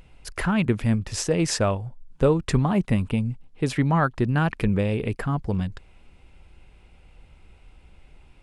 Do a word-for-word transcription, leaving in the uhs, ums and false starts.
It's kind of him to say so, though to my thinking, his remark did not convey a compliment.